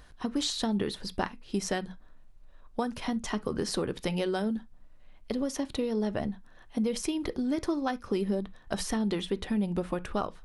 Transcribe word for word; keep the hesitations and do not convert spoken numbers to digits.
"I wish Saunders was back," he said. "One can't tackle this sort of thing alone." It was after eleven, and there seemed little likelihood of Saunders returning before twelve.